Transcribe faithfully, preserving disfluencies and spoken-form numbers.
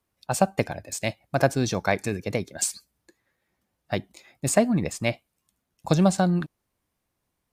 あさってからですね、また通常回続けていきます。はい。で、最後にですね、小島さん